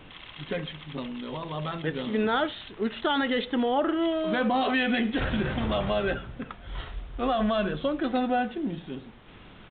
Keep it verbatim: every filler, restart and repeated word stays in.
Bıçak çıktı sandım. Valla ben de Etkinler. üç tane geçti mor. Ve maviye denk geldi. Ulan var ya. Ulan var ya. Son kasanı ben açayım mı istiyorsun?